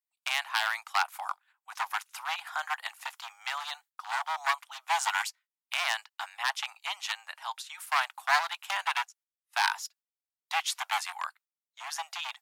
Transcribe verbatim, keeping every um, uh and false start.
and hiring platform with over three hundred fifty million global monthly visitors and a matching engine that helps you find quality candidates fast. Ditch the busy work. Use Indeed